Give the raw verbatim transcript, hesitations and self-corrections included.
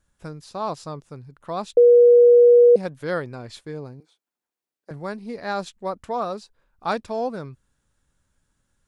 then saw something had crossed. He had very nice feelings, and when he asked what 'twas, I told him.